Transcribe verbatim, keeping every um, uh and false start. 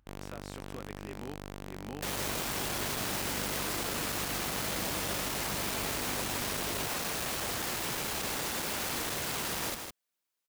Ça, surtout avec les mots, les mots.